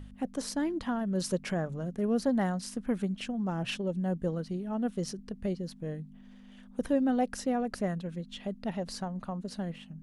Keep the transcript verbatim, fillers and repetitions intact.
At the same time as the traveller, there was announced the provincial marshal of nobility on a visit to Petersburg, with whom Alexey Alexandrovitch had to have some conversation.